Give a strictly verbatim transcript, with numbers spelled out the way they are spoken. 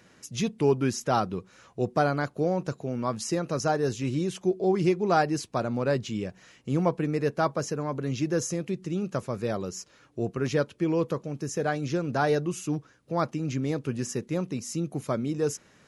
de todo o estado. O Paraná conta com novecentas áreas de risco ou irregulares para moradia. Em uma primeira etapa serão abrangidas cento e trinta favelas. O projeto piloto acontecerá em Jandaia do Sul, com atendimento de setenta e cinco famílias